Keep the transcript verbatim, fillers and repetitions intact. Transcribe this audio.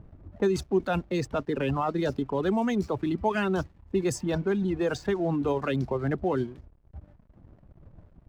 que disputan esta terreno adriático. De momento, Filippo Ganna sigue siendo el líder, segundo Renko Evenepoel.